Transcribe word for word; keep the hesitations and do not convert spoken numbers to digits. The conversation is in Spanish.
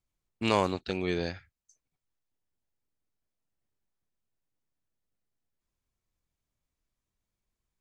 No, no tengo idea.